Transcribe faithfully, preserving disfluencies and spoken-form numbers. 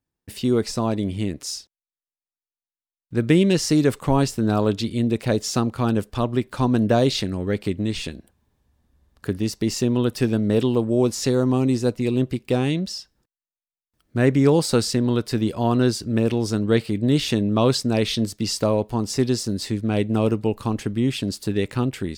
A few exciting hints. The bema seat of Christ analogy indicates some kind of public commendation or recognition. Could this be similar to the medal award ceremonies at the Olympic Games? Maybe also similar to the honours, medals and recognition most nations bestow upon citizens who've made notable contributions to their countries.